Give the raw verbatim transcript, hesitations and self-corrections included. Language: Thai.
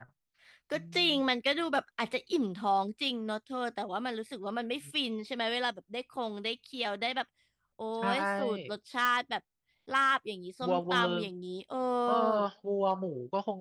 ก็อืจริงมันมก็ดูแบบอาจจะอิ่มท้องจริงเนอะเธอแต่ว่ามันรู้สึกว่ามันไม่ฟินใช่ไหมเวลาแบบได้คงได้เคี้ยวได้แบบโอ้ใชยสูตร่รสชาติแบบลาบอย่างนี้ส้มวัวเวอร์ตำอย่างนี้เออ เออวัวหมูก็คง